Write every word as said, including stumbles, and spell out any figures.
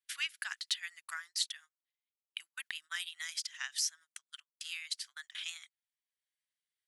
If we've got to turn the grindstone, it would be mighty nice to have some of the little dears to lend a hand.